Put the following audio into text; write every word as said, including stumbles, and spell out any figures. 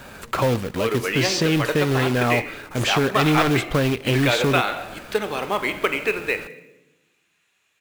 COVID. Like, it's the same thing right now. I'm sure anyone who's playing any sort of...